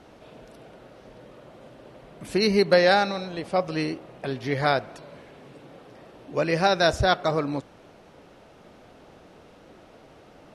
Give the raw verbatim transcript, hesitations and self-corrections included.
فيه بيان لفضل الجهاد، ولهذا ساقه المسلم